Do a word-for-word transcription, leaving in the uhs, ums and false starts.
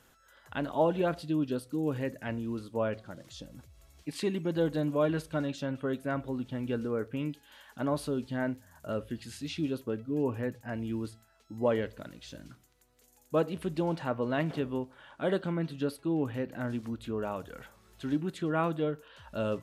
And all you have to do is just go ahead and use wired connection. It's really better than wireless connection. For example, you can get lower ping, and also you can uh, fix this issue just by go ahead and use wired connection. But if you don't have a LAN cable, I recommend to just go ahead and reboot your router. To reboot your router, uh,